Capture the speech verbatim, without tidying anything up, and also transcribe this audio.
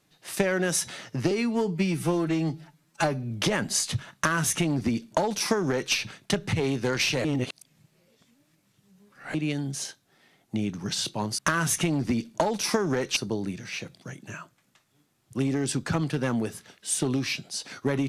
fairness, they will be voting against asking the ultra-rich to pay their share. Canadians need response. Asking the ultra-rich leadership right now. Leaders who come to them with solutions, ready